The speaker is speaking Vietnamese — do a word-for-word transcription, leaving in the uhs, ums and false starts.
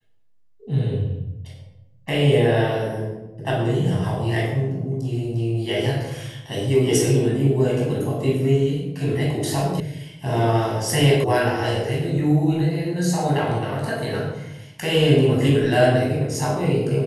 Ừ. Cái ờ, cái tâm lý hầu hầu như ai cũng, cũng như, như như vậy hết. Thì ví dụ giả sử như mình đi quê cái mình coi tivi, khi mình thấy cuộc sống ờ, xe qua lại rồi thấy nó vui, nó nó sôi động này nọ, nó thích này nọ. Cái nhưng mà khi mình lên này cái mình sống cái, cái